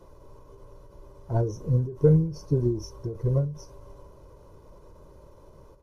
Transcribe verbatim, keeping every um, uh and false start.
As independent studies document,